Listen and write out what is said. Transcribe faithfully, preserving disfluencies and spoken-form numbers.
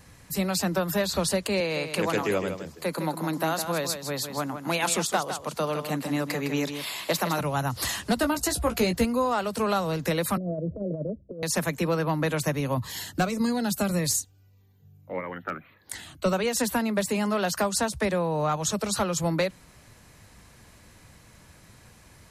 Decimos entonces, José, que, que bueno, que como comentabas, pues, pues bueno, muy asustados por todo lo que han tenido que vivir esta madrugada. No te marches porque tengo al otro lado del teléfono a David Álvarez, que es efectivo de Bomberos de Vigo. David, muy buenas tardes. Hola, buenas tardes. Todavía se están investigando las causas, pero a vosotros, a los bomberos,